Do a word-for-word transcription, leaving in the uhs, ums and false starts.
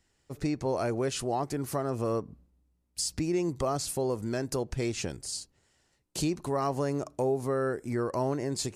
of people I wish walked in front of a speeding bus full of mental patients. Keep groveling over your own insecurities.